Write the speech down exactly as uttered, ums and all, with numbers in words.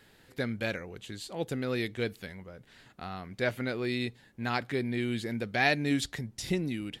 them better, which is ultimately a good thing, but um, definitely not good news. And the bad news continued